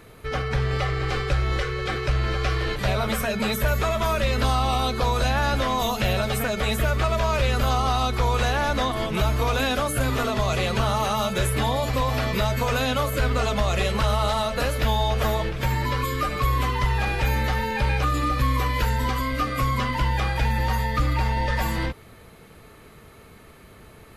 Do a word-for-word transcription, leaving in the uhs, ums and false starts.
Ela me sede, senta morena, coleno. Ela me sede, senta morena, coleno. Na coleno sempre la morena desmonto. Na coleno sempre la morena desmonto.